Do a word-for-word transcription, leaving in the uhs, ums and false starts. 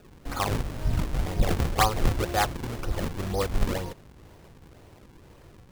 count, and then finally get back to me because I'm going to do more than one.